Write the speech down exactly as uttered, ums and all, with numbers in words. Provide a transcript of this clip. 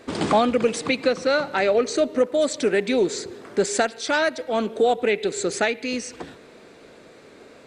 Honourable Speaker, sir, I also propose to reduce the surcharge on cooperative societies